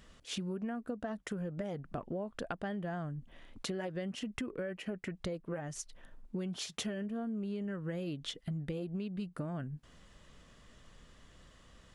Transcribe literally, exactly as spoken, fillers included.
She would not go back to her bed, but walked up and down, till I ventured to urge her to take rest, when she turned on me in a rage, and bade me be gone.